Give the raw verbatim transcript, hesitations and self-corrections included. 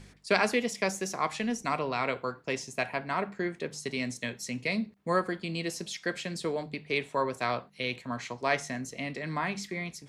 So as we discussed, this option is not allowed at workplaces that have not approved Obsidian's note syncing. Moreover, you need a subscription, so it won't be paid for without a commercial license. And in my experience,